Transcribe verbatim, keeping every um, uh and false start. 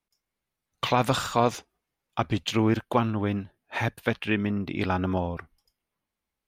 Clafychodd a bu drwy'r gwanwyn heb fedru mynd i lan y môr.